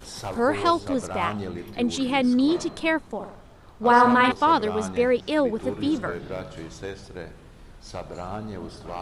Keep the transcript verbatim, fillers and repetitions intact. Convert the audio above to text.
Her health was bad, and she had me to care for, while my father was very ill with a fever.